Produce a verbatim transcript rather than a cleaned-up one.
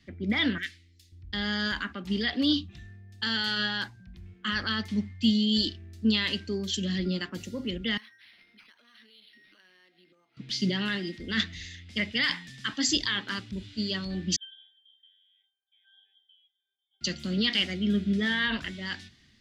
pidana uh, apabila nih uh, alat buktinya itu sudah dinyatakan cukup, ya udah bisa lah nih uh, dibawa ke persidangan gitu. Nah, kira-kira apa sih alat-alat bukti yang bisa? Contohnya kayak tadi lo bilang ada